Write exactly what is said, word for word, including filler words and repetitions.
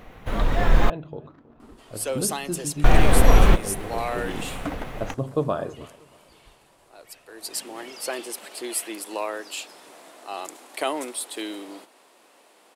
Eindruck. Als so scientists produce these large... Das noch beweisen. That's birds this morning. Scientists produce these large um, cones to